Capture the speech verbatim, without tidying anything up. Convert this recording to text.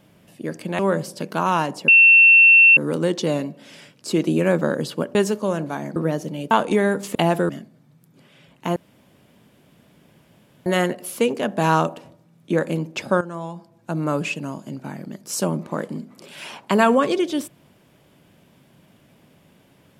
your connection to God, to religion, to the universe, what physical environment resonates about your ever. And then think about your internal emotional environment. So important. And I want you to just